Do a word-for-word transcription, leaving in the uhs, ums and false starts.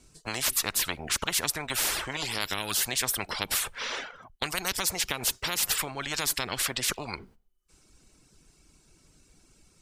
nichts erzwingen. Sprich aus dem Gefühl heraus, nicht aus dem Kopf. Und wenn etwas nicht ganz passt, formulier das dann auch für dich um.